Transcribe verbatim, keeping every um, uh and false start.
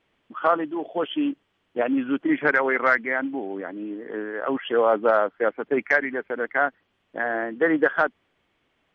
خالد و خۆشی یعنی زووتری شەرەوەی ڕاگەیان بوو یعنی ئەو شێوازە سیاسەتەی کاری لەسەرەکە دەری دەخات